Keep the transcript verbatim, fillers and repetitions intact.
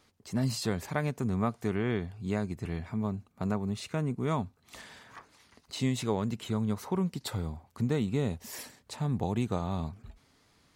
지난 시절 사랑했던 음악들을, 이야기들을 한번 만나보는 시간이고요. 지윤 씨가 원디 기억력 소름 끼쳐요. 근데 이게 참 머리가